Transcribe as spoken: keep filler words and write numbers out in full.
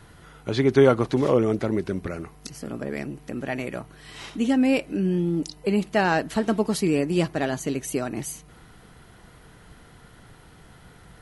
Así que estoy acostumbrado a levantarme temprano. Es un hombre bien tempranero. Dígame, en esta faltan pocos días para las elecciones.